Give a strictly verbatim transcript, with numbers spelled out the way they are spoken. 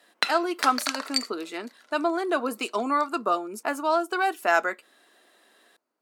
Ellie comes to the conclusion that Melinda was the owner of the bones as well as the red fabric.